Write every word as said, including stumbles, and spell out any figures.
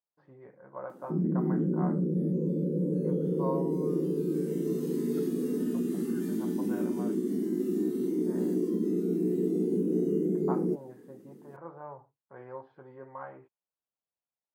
sim, agora está a ficar mais caro. E o pessoal já pondera mais. É, ah, sim, nesse sentido tem razão. Para eles seria mais